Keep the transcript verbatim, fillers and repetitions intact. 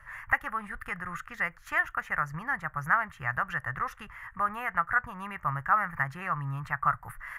Takie wąziutkie dróżki, że ciężko się rozminąć, a poznałem ci ja dobrze te dróżki, bo niejednokrotnie nimi pomykałem w nadziei ominięcia korków.